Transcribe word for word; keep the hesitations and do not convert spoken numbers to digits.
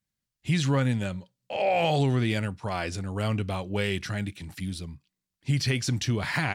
He's running them all over the Enterprise in a roundabout way, trying to confuse them. He takes them to a hatch